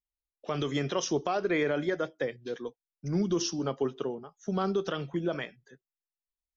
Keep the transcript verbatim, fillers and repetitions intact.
Quando vi entrò suo padre era lì ad attenderlo, nudo su una poltrona, fumando tranquillamente.